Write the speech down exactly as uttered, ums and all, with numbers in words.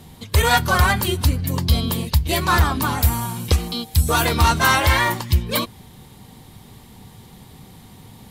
Irwe korani tikutene ye mara mara. Tware madare